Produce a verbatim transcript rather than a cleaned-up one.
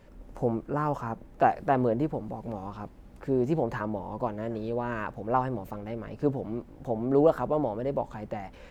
ผมเล่าครับแต่แต่เหมือนที่ผมบอกหมอครับคือที่ผมถามหมอก่อนหน้านี้ว่าผมเล่าให้หมอฟังได้ไหมคือผมผมรู้แล้วครับว่าหมอไม่ได้บอกใครแต่